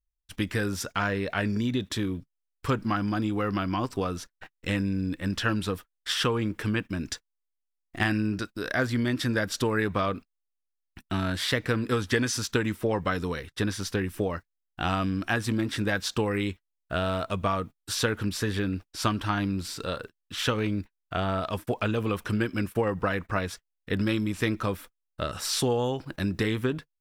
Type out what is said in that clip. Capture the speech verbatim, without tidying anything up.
because I I needed to put my money where my mouth was in in terms of showing commitment. And as you mentioned that story about uh, Shechem, it was Genesis thirty-four, by the way, Genesis thirty-four. Um, as you mentioned that story uh, about circumcision, sometimes uh, showing uh, a, a level of commitment for a bride price, it made me think of uh, Saul and David